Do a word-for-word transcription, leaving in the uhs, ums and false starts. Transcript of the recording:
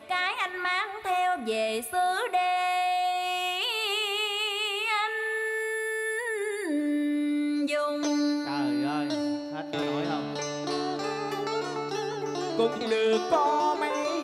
cái anh mang theo về xứ đê anh dùng. Trời ơi, hết nói không? Cũng được có mấy